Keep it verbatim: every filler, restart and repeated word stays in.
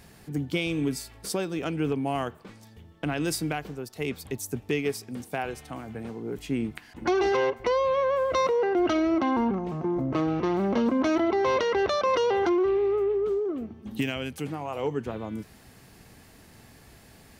the gain was slightly under the mark, and I listened back to those tapes, it's the biggest and fattest tone I've been able to achieve. You know, there's not a lot of overdrive on this.